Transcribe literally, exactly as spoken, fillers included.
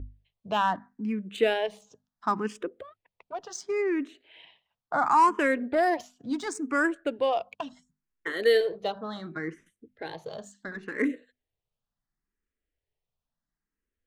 that you just published a book, which is huge, or authored, birth. You just birthed the book. It is definitely a birth process, for sure.